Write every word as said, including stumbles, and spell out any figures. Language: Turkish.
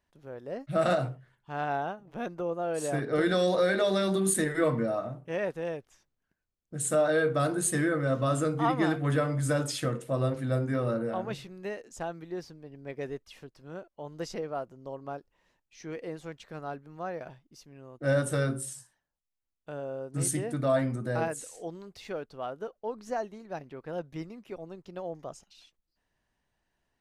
böyle. Ha, Ha, ben de ona öyle se- öyle yaptım. ol- öyle olay olduğumu seviyorum ya. Evet, evet. Mesela evet, ben de seviyorum ya. Bazen biri Ama gelip hocam güzel tişört falan filan diyorlar ama yani. şimdi sen biliyorsun benim Megadeth tişörtümü. Onda şey vardı, normal şu en son çıkan albüm var ya, ismini unuttum. Evet, evet. Ee, The Sick, neydi? The Dying, The Dead. Ha, onun tişörtü vardı. O güzel değil bence o kadar. Benimki onunkine on basar.